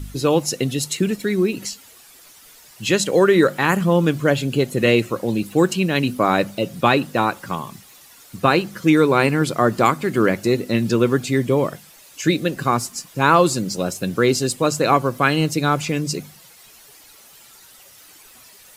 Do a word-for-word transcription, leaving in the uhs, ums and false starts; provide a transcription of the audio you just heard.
results in just two to three weeks. Just order your at-home impression kit today for only fourteen ninety-five at Byte dot com. Byte clear liners are doctor-directed and delivered to your door. Treatment costs thousands less than braces, plus they offer financing options.